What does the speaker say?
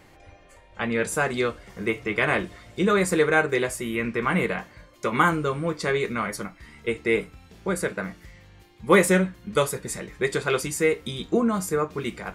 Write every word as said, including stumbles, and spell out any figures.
aniversario de este canal. Y lo voy a celebrar de la siguiente manera. Tomando mucha birra... No, eso no. Este... Puede ser también. Voy a hacer dos especiales. De hecho ya los hice y uno se va a publicar